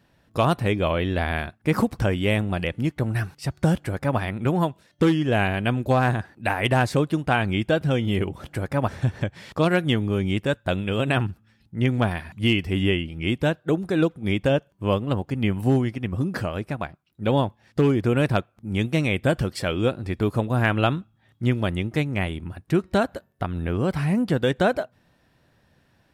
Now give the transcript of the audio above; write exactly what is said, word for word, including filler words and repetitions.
Có thể gọi là cái khúc thời gian mà đẹp nhất trong năm. Sắp Tết rồi các bạn, đúng không? Tuy là năm qua, đại đa số chúng ta nghỉ Tết hơi nhiều rồi các bạn. Có rất nhiều người nghỉ Tết tận nửa năm. Nhưng mà gì thì gì, nghỉ Tết đúng cái lúc nghỉ Tết vẫn là một cái niềm vui, cái niềm hứng khởi các bạn. Đúng không? Tôi thì tôi nói thật, những cái ngày Tết thực sự á, thì tôi không có ham lắm. Nhưng mà những cái ngày mà trước Tết, tầm nửa tháng cho tới Tết á,